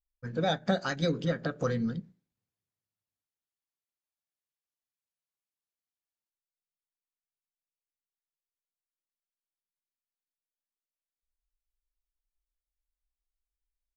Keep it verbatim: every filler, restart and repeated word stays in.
তবে একটার আগে উঠি, একটার পরে নয়।